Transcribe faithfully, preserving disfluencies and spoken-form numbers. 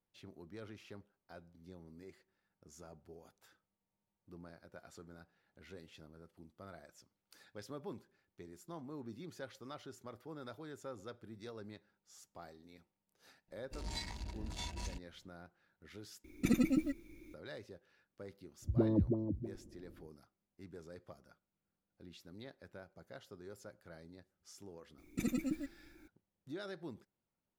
убежищем от дневных забот. Думаю, это особенно женщинам этот пункт понравится. Восьмой пункт. Перед сном мы убедимся, что наши смартфоны находятся за пределами спальни. Этот пункт, конечно, жестокий. Представляете, пойти в спальню без телефона и без айпада. Лично мне это пока что дается крайне сложно. Девятый пункт.